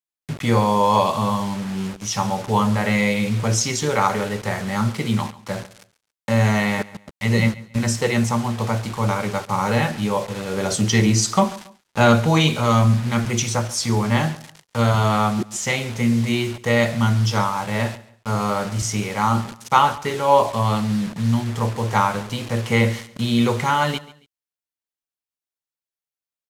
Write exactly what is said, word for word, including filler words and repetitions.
ehm, diciamo, può andare in qualsiasi orario alle terme, anche di notte. Eh, ed è un'esperienza molto particolare da fare, io eh, ve la suggerisco. Eh, poi ehm, una precisazione, ehm, se intendete mangiare eh, di sera, fatelo ehm, non troppo tardi perché i locali